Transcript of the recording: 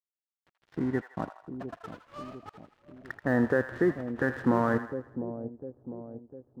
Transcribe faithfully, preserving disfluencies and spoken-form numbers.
feed a pot, feed a pot, feed a pot, and that's it. That's my, that's my, that's my, that's my.